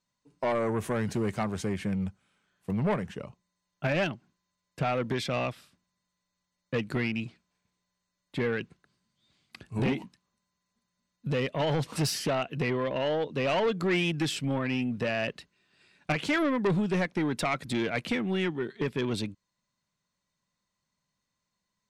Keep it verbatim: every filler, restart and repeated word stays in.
are referring to a conversation from the morning show. I am. Tyler Bischoff, Ed Graney, Jared. Who? They, they all decide, they were all they all agreed this morning that I can't remember who the heck they were talking to. I can't remember if it was a